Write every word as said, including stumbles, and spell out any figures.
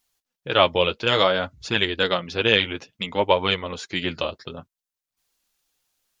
Erapooletu jagaja, selged jagamise reeglid ning vaba võimalus kõigil taotleda.